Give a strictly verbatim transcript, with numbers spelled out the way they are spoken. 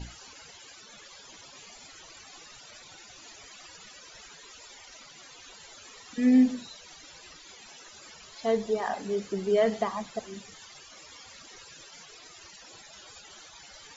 مم. شادية بجد عسل.